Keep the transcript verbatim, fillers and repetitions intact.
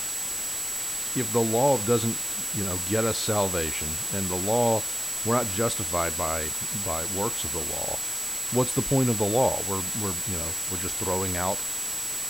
if the law doesn't, you know, get us salvation, and the law, we're not justified by by works of the law, what's the point of the law? We're we're you know we're just throwing out